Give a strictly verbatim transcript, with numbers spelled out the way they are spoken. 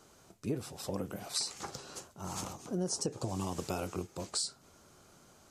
Beautiful photographs. Um, and that's typical in all the Battle Group books.